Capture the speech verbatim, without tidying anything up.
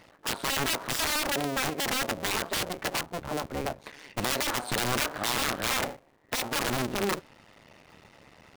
उठाना पड़ेगा।